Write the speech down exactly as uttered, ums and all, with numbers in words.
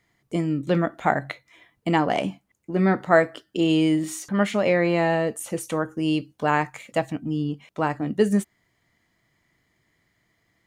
in Leimert Park in L A. Leimert Park is a commercial area. It's historically Black, definitely Black-owned business.